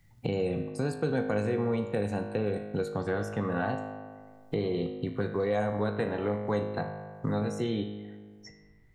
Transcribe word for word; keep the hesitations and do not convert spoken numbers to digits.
Eh, entonces pues me parece muy interesante los consejos que me das, eh, y pues voy a, voy a tenerlo en cuenta. No sé si